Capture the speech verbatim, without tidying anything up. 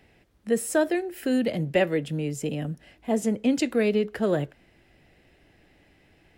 The Southern Food and Beverage Museum has an integrated collection.